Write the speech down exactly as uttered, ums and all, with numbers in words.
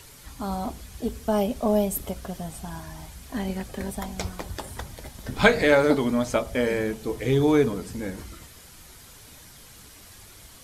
あ、いっぱい応援してください。ありがとうございます。はい、えー、ありがとうございました。えっと英語へのですね